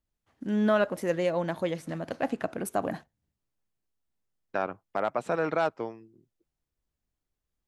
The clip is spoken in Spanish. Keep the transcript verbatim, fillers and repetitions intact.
No la consideraría una joya cinematográfica, pero está buena. Claro, para pasar el rato, un-